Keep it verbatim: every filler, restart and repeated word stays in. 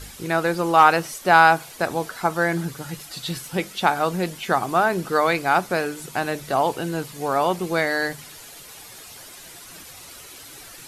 You know, there's a lot of stuff that we'll cover in regards to just like childhood trauma and growing up as an adult in this world where